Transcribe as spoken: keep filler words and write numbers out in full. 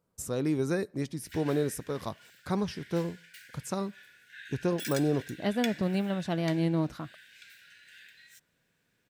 ישראלי וזה, יש לי סיפור מעניין לספר לך. כמה שיותר קצר, יותר מעניין אותי. איזה נתונים למשל יעניינו אותך?